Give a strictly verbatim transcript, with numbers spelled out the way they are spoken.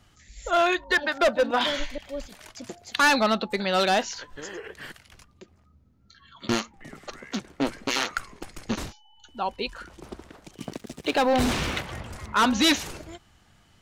I'm gonna to pick middle, guys. Dau pick. Pick a boom. Am Ziv.